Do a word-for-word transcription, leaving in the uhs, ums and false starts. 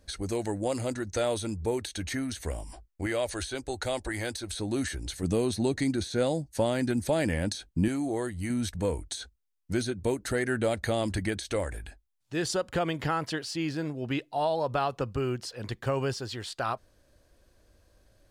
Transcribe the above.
With over one hundred thousand boats to choose from, we offer simple, comprehensive solutions for those looking to sell, find, and finance new or used boats. Visit boat trader dot com to get started. This upcoming concert season will be all about the boots, and Tecovas is your stop.